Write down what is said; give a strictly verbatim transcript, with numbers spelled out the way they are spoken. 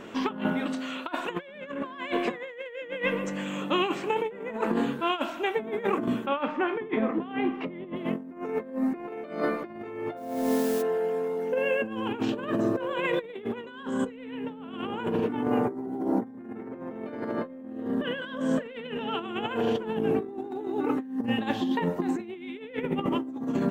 Öffne mir mein Kind, öffne mir, öffne mir, öffne mir mein Kind. Da schätzt dein Leben, lass ihn öffnen. Lass ihn öffnen nur, da schätzt sie immer zu.